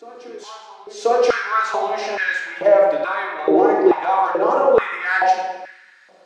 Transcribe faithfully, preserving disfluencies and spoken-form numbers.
Such a resolution as we have today will likely govern not only the action